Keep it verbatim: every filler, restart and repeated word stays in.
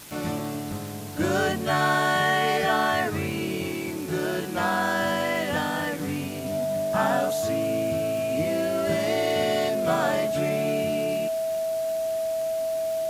Good night, Irene. Good night, Irene. I'll see you in my dreams.